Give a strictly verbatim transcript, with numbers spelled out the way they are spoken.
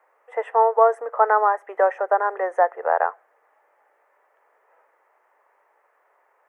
چشمامو باز میکنم و از بیدار شدنم لذت میبرم.